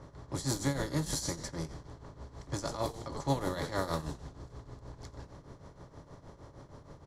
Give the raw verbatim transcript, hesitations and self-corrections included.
which is very interesting to me. Because I'll, I'll quote it right here. Um,